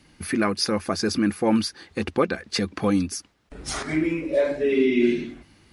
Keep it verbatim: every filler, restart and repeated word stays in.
fill out self-assessment forms at border checkpoints. Screening at the